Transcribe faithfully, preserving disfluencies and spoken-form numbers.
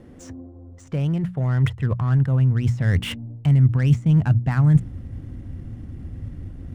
staying informed through ongoing research, and embracing a balanced